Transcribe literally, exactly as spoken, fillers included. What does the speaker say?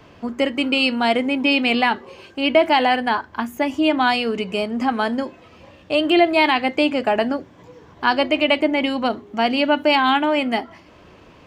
മൂത്രത്തിൻ്റെയും മരുന്നിൻ്റെയും എല്ലാം ഇടകലർന്ന അസഹ്യമായ ഒരു ഗന്ധം വന്നു. എങ്കിലും ഞാൻ അകത്തേക്ക് കടന്നു. അകത്ത് കിടക്കുന്ന രൂപം വലിയ പപ്പയാണോ എന്ന്